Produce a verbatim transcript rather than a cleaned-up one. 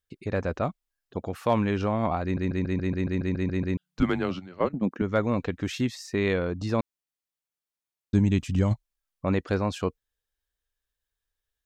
et la data. Donc, on forme les gens à... De manière générale. Donc, le wagon, en quelques chiffres, c'est euh, dix ans, deux mille étudiants. On est présent sur